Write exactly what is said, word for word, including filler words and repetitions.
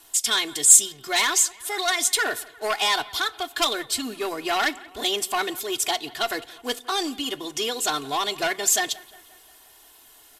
It's time to seed grass, fertilize turf, or add a pop of color to your yard. Blaine's Farm and Fleet's got you covered with unbeatable deals on lawn and garden essentials.